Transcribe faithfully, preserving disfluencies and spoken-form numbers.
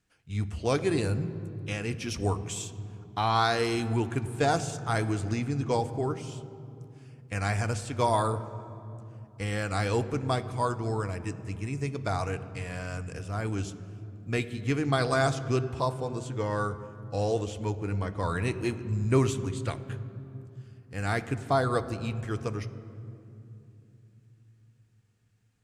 You plug it in, and it just works. I will confess, I was leaving the golf course, and I had a cigar, and I opened my car door, and I didn't think anything about it, and as I was making, giving my last good puff on the cigar, all the smoke went in my car, and it, it noticeably stunk. And I could fire up the Eden Pure Thunder